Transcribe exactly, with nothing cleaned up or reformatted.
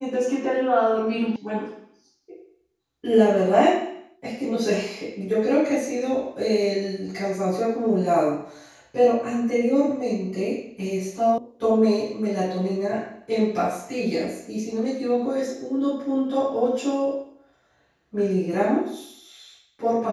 ¿Sientes que te ayuda a dormir bueno? La verdad es que no sé, yo creo que ha sido el cansancio acumulado, pero anteriormente he estado tomé melatonina en pastillas y si no me equivoco es uno punto ocho miligramos por